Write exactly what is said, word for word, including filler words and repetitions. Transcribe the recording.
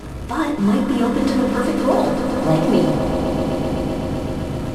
but might be open to the perfect role, like me.